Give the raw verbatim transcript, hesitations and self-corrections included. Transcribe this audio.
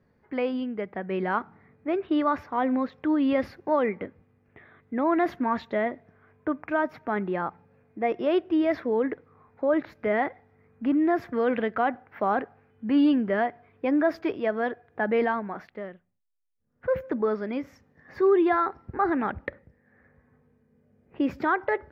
playing the tabla when he was almost two years old. Known as Master Tuptraj Pandya, the eight years old holds the Guinness World Record for being the youngest ever tabla master. Fifth person is Surya Mahanat. He started